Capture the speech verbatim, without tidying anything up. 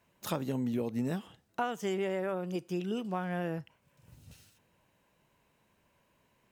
Travailler en milieu ordinaire ? Ah, c'est, on était libre. Euh,